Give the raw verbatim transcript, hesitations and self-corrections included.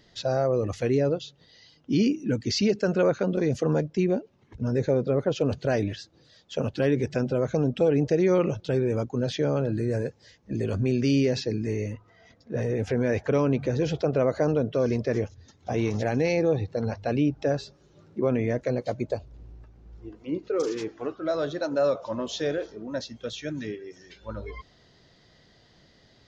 sábados, los feriados, y lo que sí están trabajando hoy en forma activa, no han dejado de trabajar, son los trailers. Son los trailers que están trabajando en todo el interior, los trailers de vacunación, el de, el de los mil días, el de las enfermedades crónicas, esos están trabajando en todo el interior. Ahí en Graneros, están las Talitas, y bueno, y acá en la capital. El ministro, eh, por otro lado, ayer han dado a conocer una situación de, bueno, de